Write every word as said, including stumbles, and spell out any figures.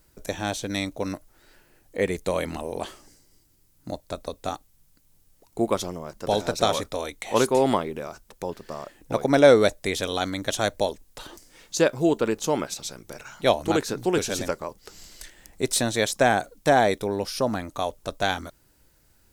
Tehdään se niin kuin editoimalla, mutta tota, kuka sanoi, että poltetaan sitten oikeasti. Oliko oma idea, että poltetaan oikeasti? No kun me löydettiin sellainen, minkä sai polttaa. Se huutelit somessa sen perään. Joo, tuliko se, tuliko se sitä kautta? Itse asiassa tämä, tämä ei tullut somen kautta. Tämä